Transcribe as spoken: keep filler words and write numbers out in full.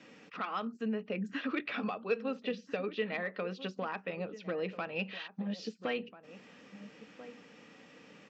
prompts and the things that I would come up with was just so generic. I was just laughing. It was really funny. I was just like,